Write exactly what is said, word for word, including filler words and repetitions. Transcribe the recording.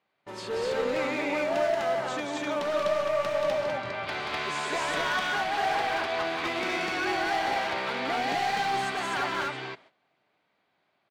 Tell me where to go.